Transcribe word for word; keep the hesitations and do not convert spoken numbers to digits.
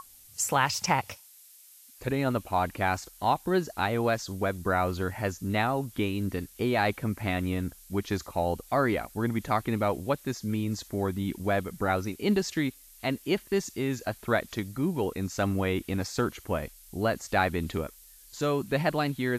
slash tech. Today on the podcast, Opera's iOS web browser has now gained an A I companion, which is called Aria. We're going to be talking about what this means for the web browsing industry and if this is a threat to Google in some way in a search play. Let's dive into it. So the headline here,